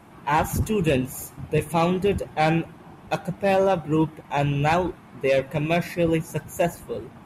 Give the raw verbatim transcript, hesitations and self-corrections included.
As students, they founded an a cappella group and now they are commercially successful.